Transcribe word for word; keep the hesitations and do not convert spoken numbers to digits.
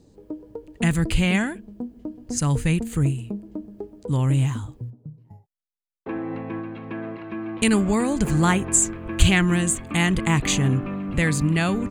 Evercare, sulfate-free. L'Oreal. In a world of lights, cameras, and action, there's no